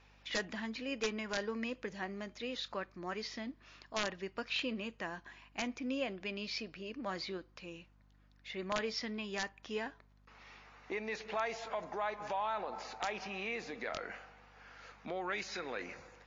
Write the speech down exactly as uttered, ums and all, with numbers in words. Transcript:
श्रद्धांजलि देने वालों में प्रधानमंत्री स्कॉट मॉरिसन और विपक्षी नेता एंथनी एल्बनीज़ी भी मौजूद थे। श्री मॉरिसन ने याद किया, In this place of great violence eighty years ago, more recently,